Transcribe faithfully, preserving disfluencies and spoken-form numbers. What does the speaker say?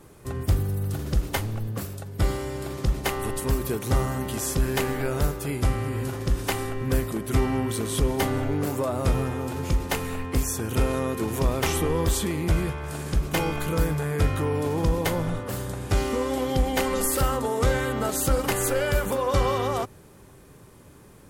Во твоите дланки сега ти некој друг зазовуваш и се радуваш што си покрај него. На само една срцево